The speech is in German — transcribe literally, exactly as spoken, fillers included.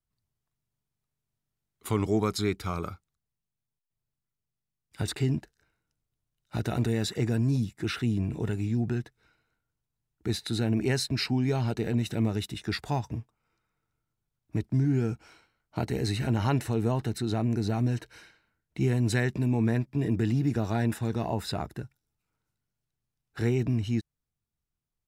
Von Robert Seethaler. Als Kind hatte Andreas Egger nie geschrien oder gejubelt. Bis zu seinem ersten Schuljahr hatte er nicht einmal richtig gesprochen. Mit Mühe hatte er sich eine Handvoll Wörter zusammengesammelt, die er in seltenen Momenten in beliebiger Reihenfolge aufsagte. Reden hieß